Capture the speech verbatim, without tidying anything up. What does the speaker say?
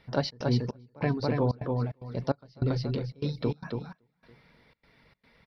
et asjad liiguvad paremuse poole ja tagasi tagasi ei tule.